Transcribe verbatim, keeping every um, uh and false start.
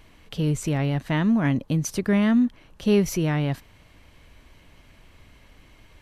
K O C I F M. We're on Instagram, K O C I F M.